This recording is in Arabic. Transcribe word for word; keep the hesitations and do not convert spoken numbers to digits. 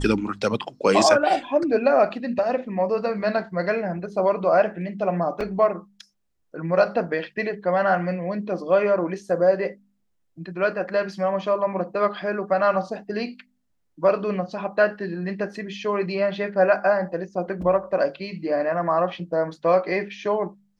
كده مرتباتكم اه كويسه؟ لا الحمد لله، اكيد انت عارف الموضوع ده بما انك في مجال الهندسه برضو، عارف ان انت لما هتكبر المرتب بيختلف كمان عن من وانت صغير ولسه بادئ. انت دلوقتي هتلاقي بسم الله ما شاء الله مرتبك حلو، فانا نصيحتي ليك برضو النصيحه بتاعت اللي انت تسيب الشغل دي، انا شايفها لا، انت لسه هتكبر اكتر اكيد. يعني انا ما اعرفش انت مستواك ايه في الشغل،